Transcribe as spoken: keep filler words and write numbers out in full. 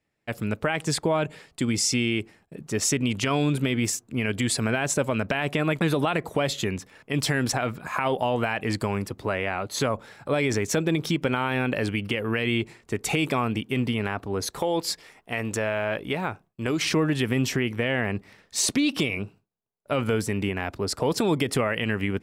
from the practice squad? Do we see does Sidney Jones maybe, you know, do some of that stuff on the back end? Like, there's a lot of questions in terms of how all that is going to play out. So, like I say, something to keep an eye on as we get ready to take on the Indianapolis Colts. And uh, yeah, no shortage of intrigue there. And speaking of those Indianapolis Colts, and we'll get to our interview with